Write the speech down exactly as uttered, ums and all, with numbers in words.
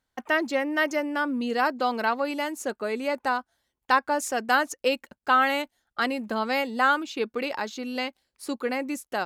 आतां जेन्ना जेन्ना मीरा दोंगरा वयल्यान सकयल येता, ताका सदांच एक काळें आनी धवें लांब शेंपडी आशिल्लें सुकणें दिसता.